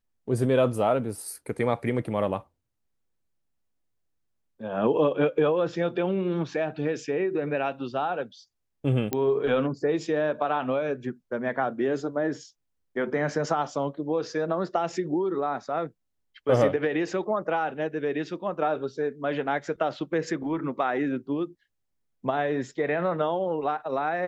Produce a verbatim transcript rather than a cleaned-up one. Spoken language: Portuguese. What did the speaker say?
Os Emirados Árabes, que eu tenho uma prima que mora lá. É, eu, eu, eu, assim, eu tenho um certo receio do Emirados dos Árabes. Uhum. Eu não sei se é paranoia de- da minha cabeça, mas eu tenho a sensação que você não está seguro lá, sabe? Tipo assim, Aham. deveria ser o contrário, né? Deveria ser o contrário. Você imaginar que você está super seguro no país e tudo, mas querendo ou não, lá, lá é